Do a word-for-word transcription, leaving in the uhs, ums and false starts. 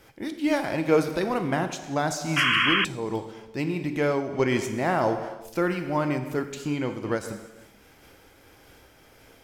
Yeah, and it goes, if they want to match last season's win total, they need to go what is now thirty-one and thirteen over the rest of